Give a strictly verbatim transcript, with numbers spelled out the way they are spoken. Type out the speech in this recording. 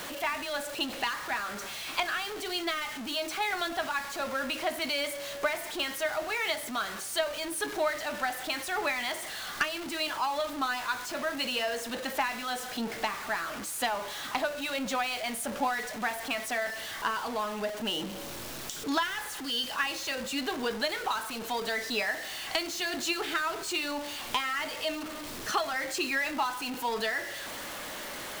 fabulous pink background. And I'm doing that the entire month of October because it is Breast Cancer Awareness Month. So in support of breast cancer awareness, I am doing all of my October videos with the fabulous pink background. So I hope you enjoy it and support breast cancer uh, along with me. Last week I showed you the Woodland embossing folder here and showed you how to add color to your embossing folder